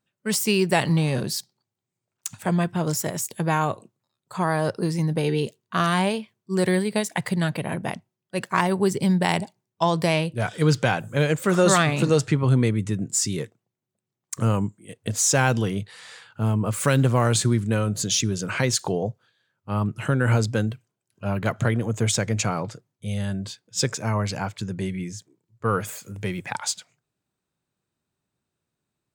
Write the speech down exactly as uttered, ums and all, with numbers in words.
received that news from my publicist about Cara losing the baby, I literally, guys, I could not get out of bed. Like I was in bed all day. Yeah, it was bad. And for those crying. for those people who maybe didn't see it, um, it's sadly um, a friend of ours who we've known since she was in high school. Um, her and her husband uh, got pregnant with their second child, and six hours after the baby's birth, the baby passed.